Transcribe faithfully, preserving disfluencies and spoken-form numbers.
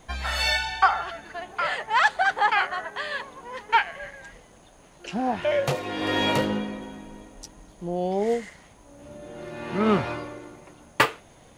Mo. Hmm.